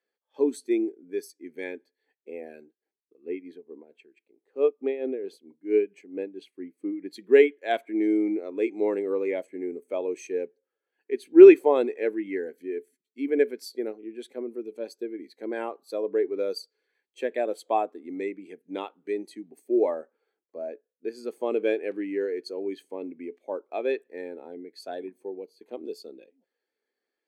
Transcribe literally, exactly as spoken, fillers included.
hosting this event. And the ladies over at my church can cook, man. There's some good, tremendous free food. It's a great afternoon, a late morning, early afternoon of fellowship. It's really fun every year. If you, if, even if it's, you know, you're just coming for the festivities, come out, celebrate with us. Check out a spot that you maybe have not been to before. But this is a fun event every year. It's always fun to be a part of it, and I'm excited for what's to come this Sunday.